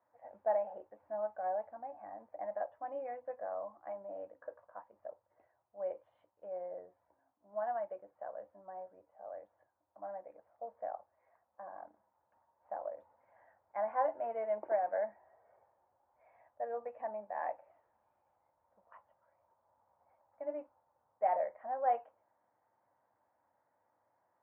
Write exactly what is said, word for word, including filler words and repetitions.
but I hate the smell of garlic on my hands. And about twenty years ago, I made Cook's Coffee Soap, which is one of my biggest sellers in my retailers, one of my biggest wholesale um, sellers. And I haven't made it in forever, but it'll be coming back. So watch for it. It's going to be better, kind of like